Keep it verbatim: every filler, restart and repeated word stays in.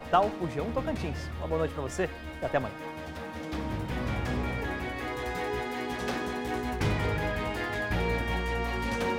o G um Tocantins. Uma boa noite para você e até amanhã.